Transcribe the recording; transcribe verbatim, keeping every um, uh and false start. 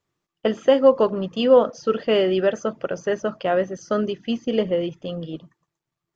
El sesgo cognitivo surge de diversos procesos que a veces son difíciles de distinguir.